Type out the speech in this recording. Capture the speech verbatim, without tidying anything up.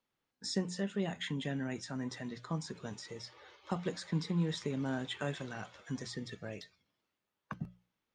Since every action generates unintended consequences, publics continuously emerge, overlap, and disintegrate.